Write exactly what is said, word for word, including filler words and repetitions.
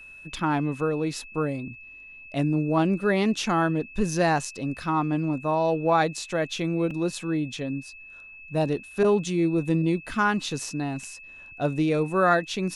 time of early spring, and the one grand charm it possessed in common with all wide-stretching woodless regions, that it filled you with a new consciousness of the overarching